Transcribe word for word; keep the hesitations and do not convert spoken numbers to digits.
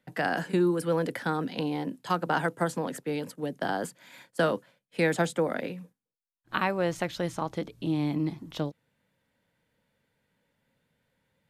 who was willing to come and talk about her personal experience with us. So here's her story. I was sexually assaulted in July.